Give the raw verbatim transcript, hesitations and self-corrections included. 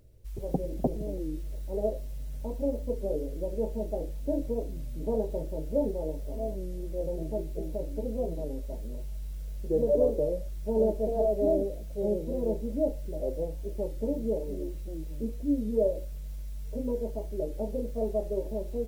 Alors, après le fauteuil, il y avait un chantage très fort, Valentin, ça jeune Valentin. Valentin, c'est très jeune Valentin. C'est Valentin. Valentin, c'est un frère à Juliette, là. Ils sont très jeunes. Et puis, comment ça s'appelait? Adèle Salvador,